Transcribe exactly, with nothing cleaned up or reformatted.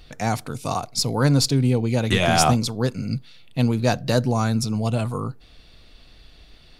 afterthought. So we're in the studio, we got to get yeah. these things written, and we've got deadlines and whatever.